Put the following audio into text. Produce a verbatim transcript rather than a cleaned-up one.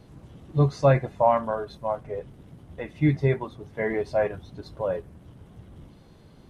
Looks like a farmer's market. A few tables with various items displayed.